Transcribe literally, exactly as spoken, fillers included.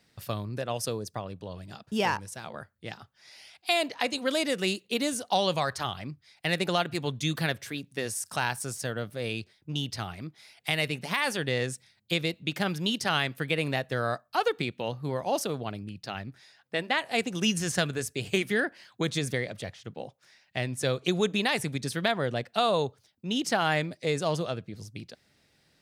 a phone that also is probably blowing up yeah. during this hour. Yeah. And I think relatedly, it is all of our time. And I think a lot of people do kind of treat this class as sort of a me time. And I think the hazard is if it becomes me time, forgetting that there are other people who are also wanting me time, then that I think leads to some of this behavior, which is very objectionable. And so it would be nice if we just remembered like, oh, me time is also other people's me time.